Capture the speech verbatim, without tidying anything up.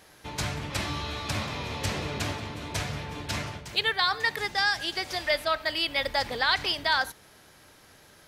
ಇನ್ನು ರಾಮನಗರದ ಈಗಲ್ಟನ್ ರೆಸಾರ್ಟ್ನಲ್ಲಿ ನಡೆದ ಗಲಾಟೆಯಿಂದ